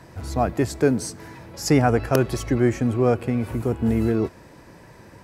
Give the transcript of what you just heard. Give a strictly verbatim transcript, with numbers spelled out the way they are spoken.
a slight distance, see how the colour distribution's working, if you've got any real